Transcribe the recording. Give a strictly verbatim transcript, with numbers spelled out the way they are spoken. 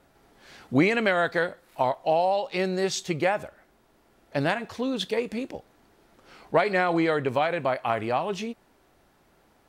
We in America are all in this together, and that includes gay people. Right now, we are divided by ideology,